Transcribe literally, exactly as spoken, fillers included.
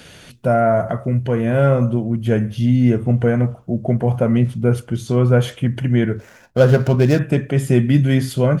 Está acompanhando o dia a dia, acompanhando o comportamento das pessoas, acho que, primeiro, ela já poderia ter percebido isso antes